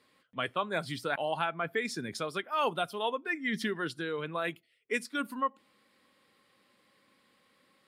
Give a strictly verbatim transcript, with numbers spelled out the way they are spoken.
My thumbnails used to all have my face in it. So I was like, oh, that's what all the big YouTubers do. And like, it's good from a